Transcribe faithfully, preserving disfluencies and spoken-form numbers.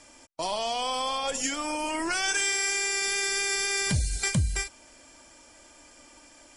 Are you ready?